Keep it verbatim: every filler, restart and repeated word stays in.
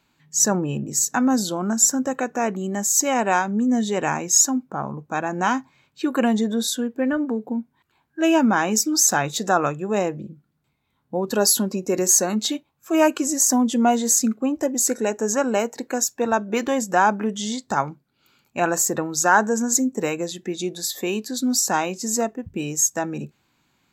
São eles Amazonas, Santa Catarina, Ceará, Minas Gerais, São Paulo, Paraná, Rio Grande do Sul e Pernambuco. Leia mais no site da LogWeb. Outro assunto interessante foi a aquisição de mais de cinquenta bicicletas elétricas pela B dois W Digital. Elas serão usadas nas entregas de pedidos feitos nos sites e apps da Americanas.